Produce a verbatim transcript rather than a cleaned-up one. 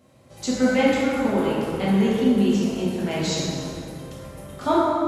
To prevent recording and leaking meeting information,